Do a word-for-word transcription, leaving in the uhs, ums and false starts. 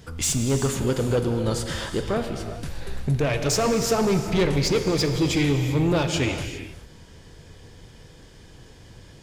Снегов в этом году у нас. Я прав, ведь? Да, это самый-самый первый снег, но, во всяком случае, в нашей